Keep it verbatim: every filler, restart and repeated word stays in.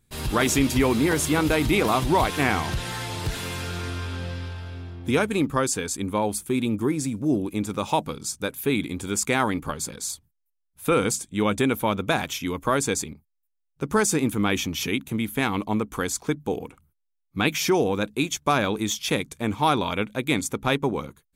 Race into your nearest Hyundai dealer right now. The opening process involves feeding greasy wool into the hoppers that feed into the scouring process. First, you identify the batch you are processing. The presser information sheet can be found on the press clipboard. Make sure that each bale is checked and highlighted against the paperwork.